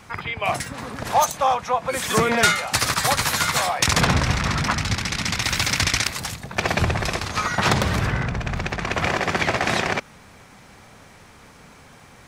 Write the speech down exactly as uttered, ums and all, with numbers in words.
Team up. Hostile dropping into the area. Watch the sky.